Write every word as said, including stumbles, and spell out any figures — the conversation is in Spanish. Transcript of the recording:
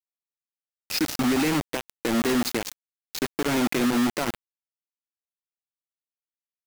Sus violentas tendencias se fueron incrementando.